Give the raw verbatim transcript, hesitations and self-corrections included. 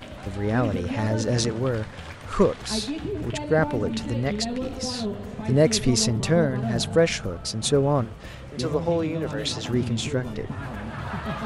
of reality has, as it were, hooks, which grapple it to the next piece. The next piece, in turn, has fresh hooks, and so on, until the whole universe is reconstructed.